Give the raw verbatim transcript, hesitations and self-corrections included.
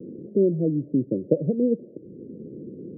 and how you see things. But help me